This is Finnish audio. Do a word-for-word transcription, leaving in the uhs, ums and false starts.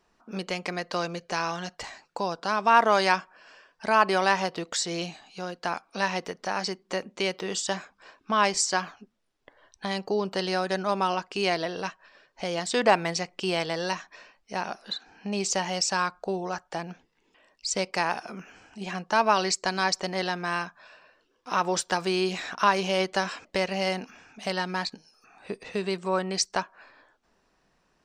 mitenkä me toimitaan on, että kootaan varoja radiolähetyksiä, joita lähetetään sitten tietyissä maissa näiden kuuntelijoiden omalla kielellä, heidän sydämensä kielellä. Ja niissä he saa kuulla tämän sekä ihan tavallista naisten elämää avustavia aiheita perheen elämän hy- hyvinvoinnista,